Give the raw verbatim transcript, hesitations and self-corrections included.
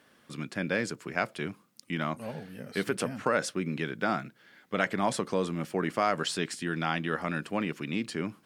them in ten days if we have to. You know, oh, yes, if it's a press, we can get it done. But I can also close them in forty-five or sixty or ninety or one hundred twenty if we need to.